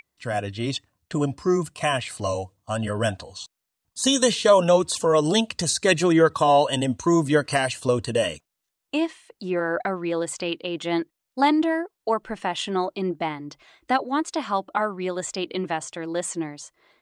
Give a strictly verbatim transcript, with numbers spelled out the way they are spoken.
strategies to improve cash flow on your rentals. See the show notes for a link to schedule your call and improve your cash flow today. If you're a real estate agent, lender, or professional in Bend that wants to help our real estate investor listeners,